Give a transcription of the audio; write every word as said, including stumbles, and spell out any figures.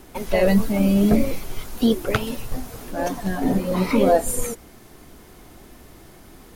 seventeen. Deep breathe. Breath out and into it.